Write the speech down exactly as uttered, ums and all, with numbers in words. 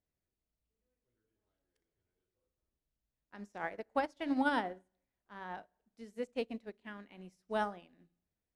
I'm sorry. The question was, uh, does this take into account any swelling